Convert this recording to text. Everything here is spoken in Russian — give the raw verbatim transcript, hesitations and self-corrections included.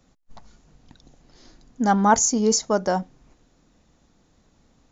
на марсе есть вода